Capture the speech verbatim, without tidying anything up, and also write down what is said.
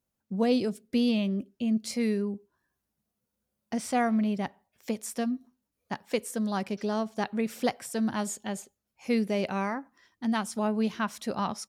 way of being into a ceremony that fits them, that fits them like a glove, that reflects them as, as who they are. And that's why we have to ask